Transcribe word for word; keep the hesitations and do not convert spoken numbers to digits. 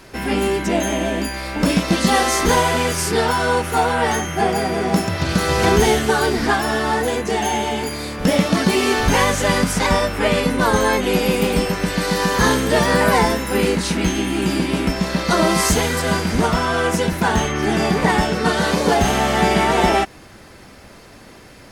Every day we could just let it snow forever and live on holiday. There will be presents every morning under every tree. Oh, Santa Claus, if I could have my way.